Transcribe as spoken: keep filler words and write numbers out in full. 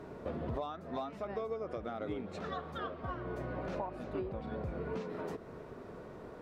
Van, van szakdolgozatod? Ne arra nincs. Faszti.